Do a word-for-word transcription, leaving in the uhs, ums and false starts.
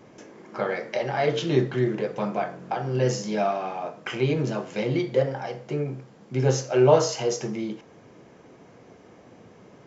Correct, and I actually agree with that point. But unless their claims are valid, then I think because a loss has to be